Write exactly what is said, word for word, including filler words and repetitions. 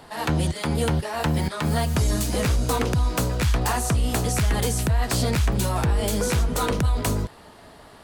Then you got me, and I'm like, damn, damn, bum, bum. I see the satisfaction in your eyes, bum, bum, bum.